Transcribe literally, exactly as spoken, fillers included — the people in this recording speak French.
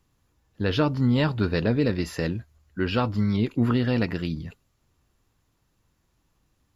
La jardinière devait laver la vaisselle, le jardinier ouvrirait la grille.